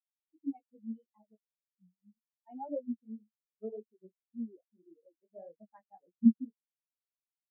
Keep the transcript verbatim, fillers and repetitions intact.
connect with me as a person. I know that you can relate to this too, maybe, like the, the fact that like you